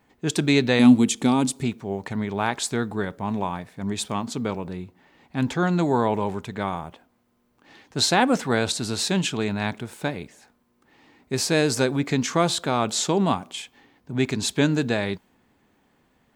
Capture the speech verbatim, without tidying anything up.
is to be a day on which God's people can relax their grip on life and responsibility and turn the world over to God. The Sabbath rest is essentially an act of faith. It says that we can trust God so much that we can spend the day